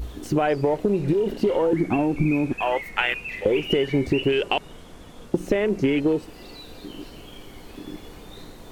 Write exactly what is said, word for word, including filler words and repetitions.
zwei Wochen dürft ihr euch auch noch auf einen PlayStation-Titel aus San Diego